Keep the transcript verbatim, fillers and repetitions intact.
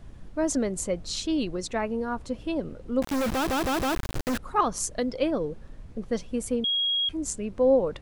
Rosamond said she was dragging after him, looking above and cross and ill, and that he seemed intensely bored.